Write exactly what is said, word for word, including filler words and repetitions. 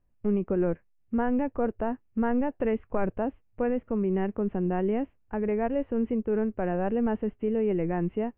Unicolor. Manga corta, manga tres cuartas, puedes combinar con sandalias, agregarles un cinturón para darle más estilo y elegancia,